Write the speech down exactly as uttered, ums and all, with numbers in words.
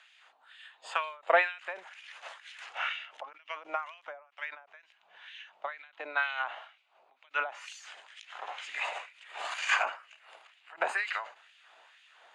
So, try natin. Pagod na pagod na ako, pero try natin. Try natin na magpadulas. Sige. For the sake of